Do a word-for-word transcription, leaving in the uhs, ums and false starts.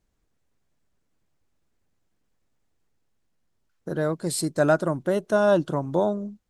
Creo que sí está la trompeta, el trombón.